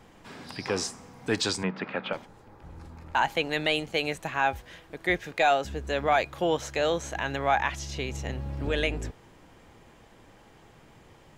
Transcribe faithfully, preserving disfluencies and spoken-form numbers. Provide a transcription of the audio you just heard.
because they just need to catch up. I think the main thing is to have a group of girls with the right core skills and the right attitude and willing to